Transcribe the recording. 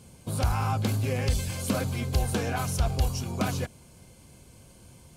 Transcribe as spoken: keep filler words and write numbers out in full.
Závidieť, slepý pozerá sa, počúvaš.